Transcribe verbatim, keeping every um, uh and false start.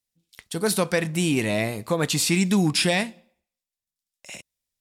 Cioè questo per dire come ci si riduce